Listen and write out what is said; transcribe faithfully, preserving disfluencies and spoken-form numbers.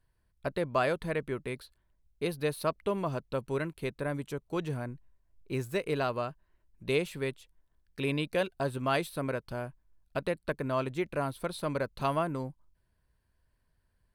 ਅਤੇ ਬਾਇਓਥੈਰੇਪਿਊਟਿਕਸ ਇਸ ਦੇ ਸਭ ਤੋਂ ਮਹੱਤਵਪੂਰਨ ਖੇਤਰਾਂ ਵਿੱਚੋਂ ਕੁਝ ਹਨ। ਇਸਦੇ ਇਲਾਵਾ ਦੇਸ਼ ਵਿੱਚ ਕਲੀਨਿਕਲ ਅਜ਼ਮਾਇਸ਼ ਸਮਰੱਥਾ ਅਤੇ ਤਕਨਾਲੋਜੀ ਟਰਾਂਸਫਰ ਸਮਰੱਥਾਵਾਂ ਨੂੰ